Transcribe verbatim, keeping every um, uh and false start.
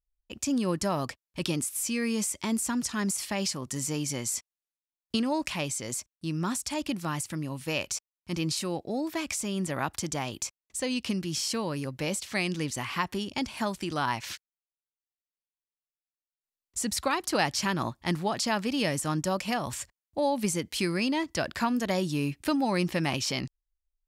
protecting your dog against serious and sometimes fatal diseases. In all cases, you must take advice from your vet and ensure all vaccines are up to date so you can be sure your best friend lives a happy and healthy life. Subscribe to our channel and watch our videos on dog health, or visit purina dot com dot a u for more information.